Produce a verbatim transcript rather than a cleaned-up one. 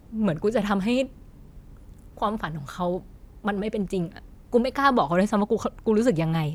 เหมือนกูจะทำให้ความฝันของเขามันไม่เป็นจริงกูไม่กล้าบอกเขาเลยซ้ำว่ากูกูรู้สึกยังไง